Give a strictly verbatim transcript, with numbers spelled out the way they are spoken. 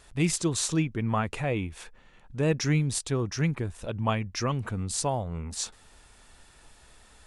They still sleep in my cave, their dream still drinketh at my drunken songs.